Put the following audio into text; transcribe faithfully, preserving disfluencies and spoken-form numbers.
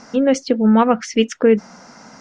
цінності в умовах світської